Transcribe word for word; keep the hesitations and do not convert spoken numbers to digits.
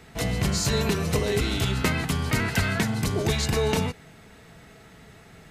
Sing and play, waste no